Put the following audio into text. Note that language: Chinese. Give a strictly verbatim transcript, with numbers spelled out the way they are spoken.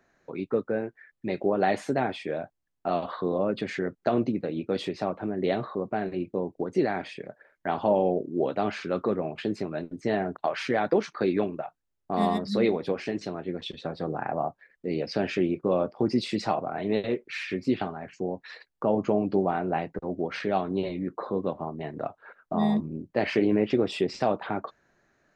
有一个跟美国莱斯大学，呃，和就是当地的一个学校，他们联合办了一个国际大学。然后我当时的各种申请文件、考试啊，都是可以用的啊、呃，所以我就申请了这个学校就来了，也算是一个投机取巧吧。因为实际上来说，高中读完来德国是要念预科各方面的，嗯，但是因为这个学校它